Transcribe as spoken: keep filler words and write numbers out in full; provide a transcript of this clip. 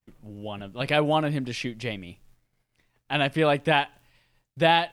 one of like I wanted him to shoot Jamie, and I feel like that that